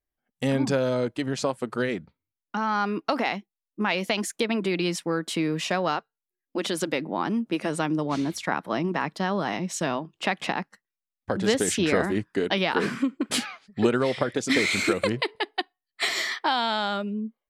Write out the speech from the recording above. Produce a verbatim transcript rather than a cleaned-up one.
and oh. uh, give yourself a grade. Um. Okay. My Thanksgiving duties were to show up, which is a big one because I'm the one that's traveling back to L A. So check, check. Participation this year, trophy. Good. Uh, yeah. Literal participation trophy. Um.